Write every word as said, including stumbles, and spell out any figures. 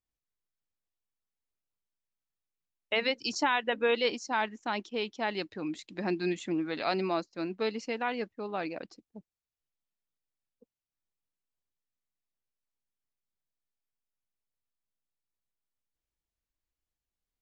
Evet, içeride böyle içeride sanki heykel yapıyormuş gibi, hani dönüşümlü böyle animasyon böyle şeyler yapıyorlar gerçekten.